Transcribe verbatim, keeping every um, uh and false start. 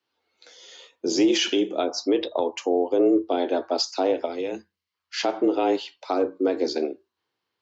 Sie schrieb als Mitautorin bei der Bastei-Reihe "Schattenreich Pulp Magazine".